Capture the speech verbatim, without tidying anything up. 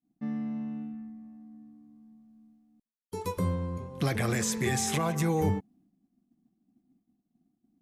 Legal S B S Radio